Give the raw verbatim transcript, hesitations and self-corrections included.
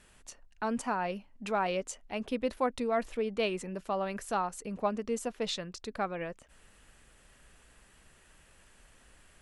Untie, dry it, and keep it for two or three days in the following sauce in quantity sufficient to cover it.